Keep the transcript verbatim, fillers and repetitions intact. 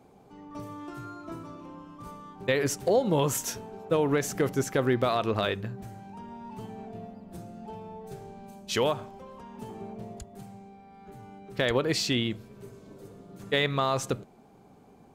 There is almost no risk of discovery by Adelheid. Sure. Okay, what is she? Game Master